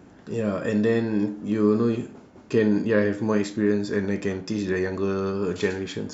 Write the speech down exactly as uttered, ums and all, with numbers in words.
ya and then you know you can ya have more experience and I can teach the younger generations